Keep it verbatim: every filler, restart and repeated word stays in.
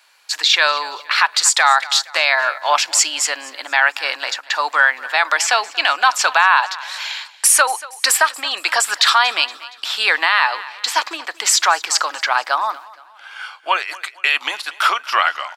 So the show had to start their autumn season in America in late October and November. So, you know, not so bad. So does that mean, because of the timing here now, does that mean that this strike is going to drag on? Well, it, it means it could drag on.